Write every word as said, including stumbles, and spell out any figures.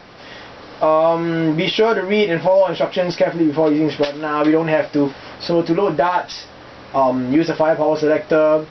Um, be sure to read and follow instructions carefully before using Sprout. Nah, we don't have to. So to load darts, um, use a firepower selector.